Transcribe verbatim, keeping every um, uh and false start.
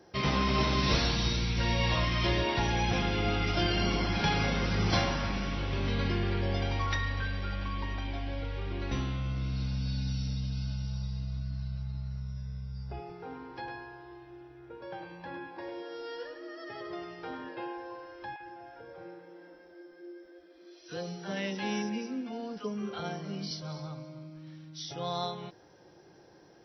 本来黎明不懂哀伤，双